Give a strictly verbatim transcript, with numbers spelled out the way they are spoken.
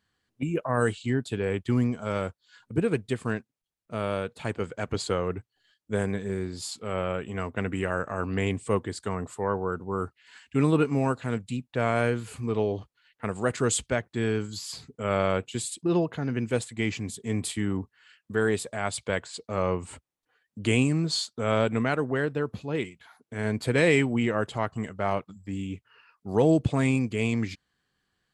We are here today doing a, a bit of a different uh, type of episode than is uh, you know going to be our, our main focus going forward. We're doing a little bit more kind of deep dive, little kind of retrospectives, uh, just little kind of investigations into various aspects of games, uh, no matter where they're played. And today we are talking about the role-playing game